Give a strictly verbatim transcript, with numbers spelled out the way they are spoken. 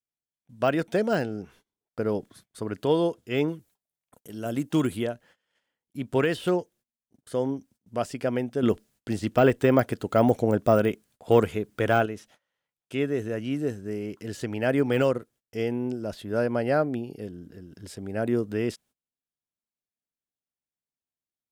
varios temas, en, pero sobre todo en la liturgia, y por eso son básicamente los principales temas que tocamos con el padre Jorge Perales, que desde allí, desde el Seminario Menor en la ciudad de Miami, el, el, el seminario de